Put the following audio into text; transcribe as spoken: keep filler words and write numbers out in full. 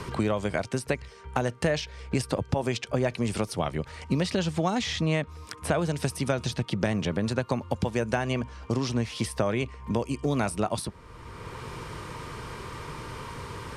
queerowych artystek, ale też jest to opowieść o jakimś Wrocławiu. I myślę, że właśnie cały ten festiwal też taki będzie. Będzie taką opowiadaniem różnych historii, bo i u nas dla osób